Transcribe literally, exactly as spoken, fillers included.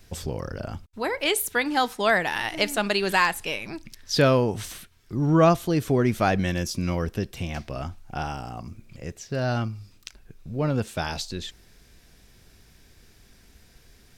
Florida. Where is Spring Hill, Florida, if somebody was asking? So f- roughly forty-five minutes north of Tampa. Um, it's um, one of the fastest